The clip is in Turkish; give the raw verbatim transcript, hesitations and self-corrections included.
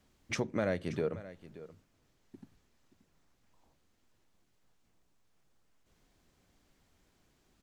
Çok merak ediyorum. Merak ediyorum.